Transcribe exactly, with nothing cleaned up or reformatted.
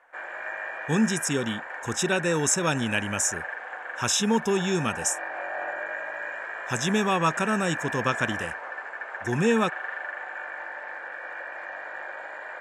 本日よりこちらでお世話になります橋本優馬です。はじめはわからないことばかりでご迷惑